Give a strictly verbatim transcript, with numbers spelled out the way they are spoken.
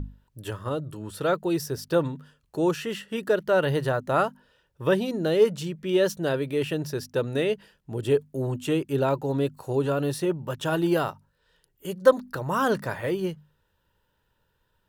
जहाँ दूसरा कोई सिस्टम कोशिश ही करता रह जाता, वहीं नए G P S navigation system ने मुझे ऊँचे इलाकों में खो जाने से बचा लिया। एकदम कमाल का है ये!